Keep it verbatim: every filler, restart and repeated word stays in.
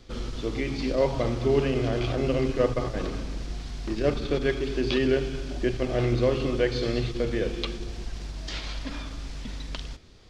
so geht sie auch beim Tode in einen anderen Körper ein. Die selbstverwirklichte Seele wird von einem solchen Wechsel nicht verwehrt.